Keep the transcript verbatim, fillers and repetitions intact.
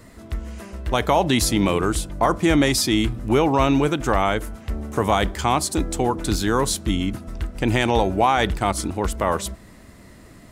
Like all D C motors, R P M A C will run with a drive, provide constant torque to zero speed, can handle a wide constant horsepower speed.